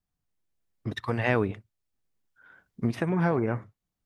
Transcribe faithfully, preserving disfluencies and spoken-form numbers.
بتكون هاوية. بيسموها هاوية.